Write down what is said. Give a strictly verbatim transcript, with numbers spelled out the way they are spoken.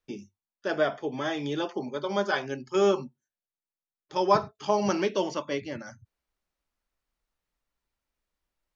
แต่แบบผมมาอย่างนี้แล้วผมก็ต้องมาจ่ายเงินเพิ่มเพราะว่าห้องมันไม่ตรงสเปคเนี่ยนะ